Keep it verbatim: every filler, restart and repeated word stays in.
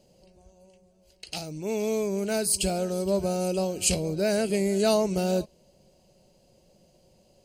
امون از کرب و بلا شده قیامت